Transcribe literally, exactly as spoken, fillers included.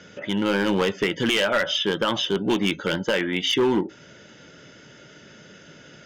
评论认为，腓特烈二世当时目的可能在于羞辱